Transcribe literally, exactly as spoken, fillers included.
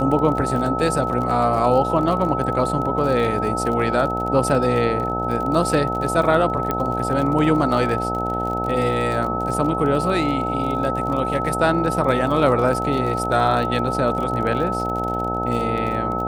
un poco impresionantes a, a, a ojo, ¿no? Como que te causa un poco de, de inseguridad, o sea, de, de, no sé, está raro porque como que se ven muy humanoides. Eh, está muy curioso y, y la tecnología que están desarrollando la verdad es que está yéndose a otros niveles. Eh,